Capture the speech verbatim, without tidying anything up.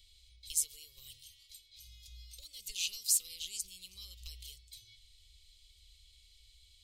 и завоеваниях. Он одержал в своей жизни немало побед.